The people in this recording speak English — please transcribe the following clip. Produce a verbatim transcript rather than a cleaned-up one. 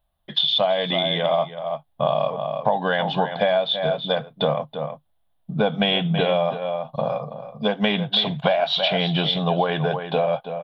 society uh, uh, programs were passed that that, uh, that made uh, uh, that made some vast changes in the way that uh,